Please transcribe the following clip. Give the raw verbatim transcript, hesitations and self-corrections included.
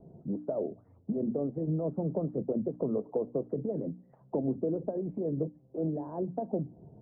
Gustavo, y entonces no son consecuentes con los costos que tienen. Como usted lo está diciendo, en la alta